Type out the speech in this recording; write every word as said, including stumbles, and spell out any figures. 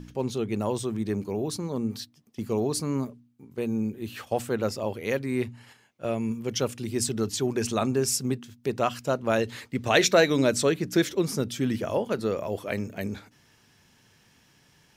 Sponsor genauso wie dem Großen. Und die Großen, wenn ich hoffe, dass auch er die ähm, wirtschaftliche Situation des Landes mit bedacht hat, weil die Preissteigerung als solche trifft uns natürlich auch. Also auch ein, ein